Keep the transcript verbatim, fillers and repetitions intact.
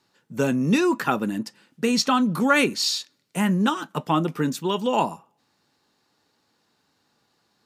The new covenant based on grace and not upon the principle of law.